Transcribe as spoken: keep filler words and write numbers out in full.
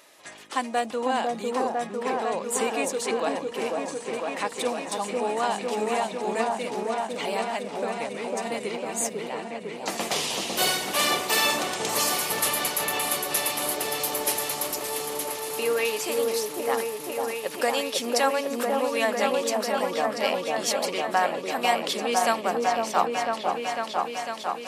한반도와, 한반도와 미국, 한반도와 그리고 세계 소식과 함께 각종 정보와 교양, 오락 등 다양한 프로그램을 전해드리고 있습니다. 비오에이 세계뉴스입니다. 북한인 김정은 국무위원장이 참석한 가운데 이십칠 일 밤 평양 김일성 광장에서